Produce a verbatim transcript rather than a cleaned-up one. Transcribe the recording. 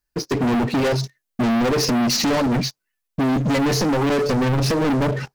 tecnologías menores emisiones, y, y en ese modelo también un segundo,